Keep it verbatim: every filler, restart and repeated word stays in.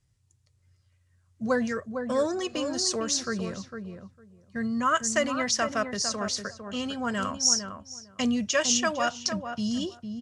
where you're, where you're only being only the source, being the source for, you. for you. You're not you're setting not yourself setting up yourself as source, up as source for, for anyone else. Anyone else. And you just and show, you just up, show to up to be